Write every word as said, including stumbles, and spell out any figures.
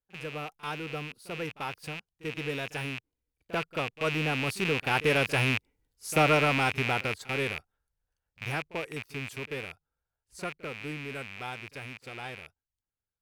जब आलुदम सबै पाक्छ, त्यतिबेला चाहिँ टक्क पदिना मसिनो काटेर चाहिँ सरर माथिबाट छरेर, ढ्याप्प एकछिन छोपेर, सट्ट दुई मिनट बाद चाहिँ चलाएर